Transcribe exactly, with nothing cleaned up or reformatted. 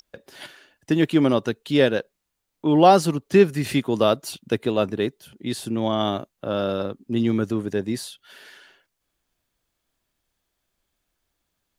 Tenho aqui uma nota que era: o Lázaro teve dificuldades daquele lado direito, isso não há uh, nenhuma dúvida disso.